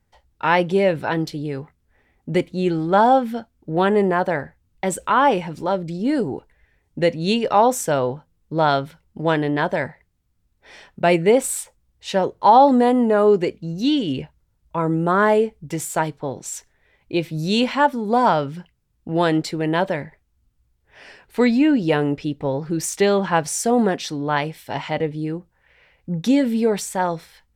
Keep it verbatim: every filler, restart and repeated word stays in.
I give unto you, that ye love one another, as I have loved you, that ye also love one another. By this shall all men know that ye are my disciples, if ye have love one to another. For you young people who still have so much life ahead of you, give yourself